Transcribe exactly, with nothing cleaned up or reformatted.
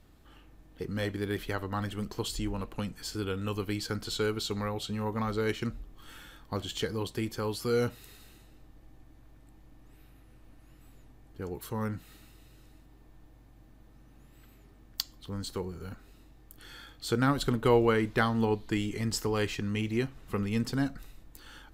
It may be that if you have a management cluster, you want to point this at another vCenter server somewhere else in your organization. I'll just check those details there. They look fine. So I'll install it there. So now it's going to go away, download the installation media from the internet,